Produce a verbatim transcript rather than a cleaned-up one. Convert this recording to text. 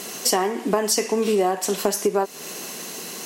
Aquest any van ser convidats al festival